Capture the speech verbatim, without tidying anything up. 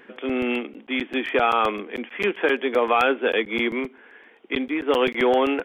die sich ja in vielfältiger Weise ergeben, in dieser Region